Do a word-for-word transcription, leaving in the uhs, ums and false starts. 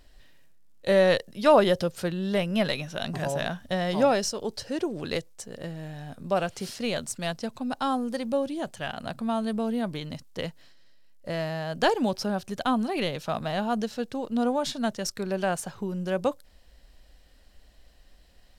Eh, jag har gett upp för länge, länge sedan kan ja. jag säga. Eh, ja. Jag är så otroligt eh, bara tillfreds med att jag kommer aldrig börja träna. Jag kommer aldrig börja bli nyttig. Eh, däremot så har jag haft lite andra grejer för mig. Jag hade för to- några år sedan att jag skulle läsa hundra böcker.